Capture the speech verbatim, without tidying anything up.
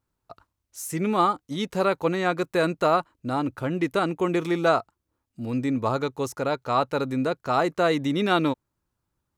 Cinema ಈ ಥರ ಕೊನೆಯಾಗತ್ತೆ ಅಂತ ನಾನ್ ಖಂಡಿತ ಅನ್ಕೊಂಡಿರ್ಲಿಲ್ಲ! ಮುಂದಿನ್ ಭಾಗಕ್ಕೋಸ್ಕರ ಕಾತರದಿಂದ ಕಾಯ್ತಾ ಇದೀನಿ ನಾನು.